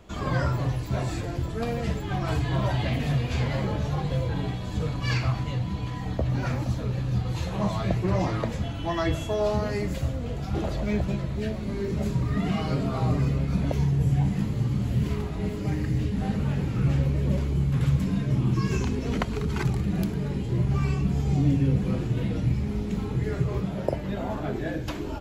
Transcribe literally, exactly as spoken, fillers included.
one oh five.